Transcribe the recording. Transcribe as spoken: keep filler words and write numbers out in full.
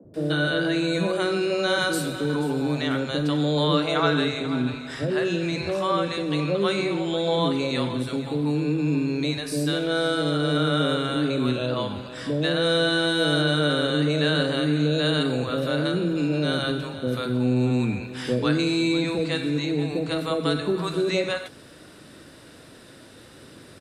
يا أيها الناس اذكروا نعمة الله عليكم هل من خالق غير الله يرزقكم من السماء والأرض لا إله إلا هو فأنى تؤفكون وإن يكذبوك فقد كذبت